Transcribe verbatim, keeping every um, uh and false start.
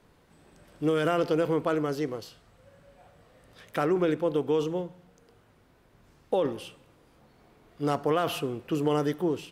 νοερά να τον έχουμε πάλι μαζί μας. Καλούμε λοιπόν τον κόσμο, όλους, να απολαύσουν τους μοναδικούς